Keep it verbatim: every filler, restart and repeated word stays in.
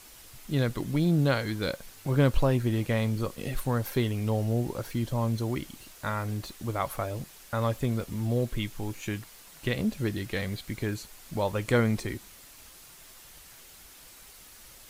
you know, but we know that we're going to play video games if we're feeling normal a few times a week and without fail. And I think that more people should get into video games because, well, they're going to.